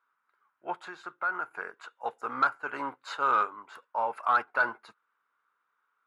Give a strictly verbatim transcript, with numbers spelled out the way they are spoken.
What is the benefit of the method in terms of identity?